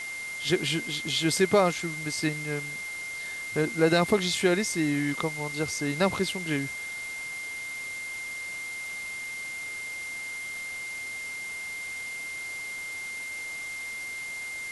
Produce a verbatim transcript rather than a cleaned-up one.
Je, je, je je sais pas, hein, je, suis- mais c'est une. euh, La dernière fois que j'y suis allé, c'est eu- comment dire, c'est une impression que j'ai eue.